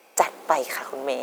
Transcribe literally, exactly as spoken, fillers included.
จัดไปค่ะคุณเมย์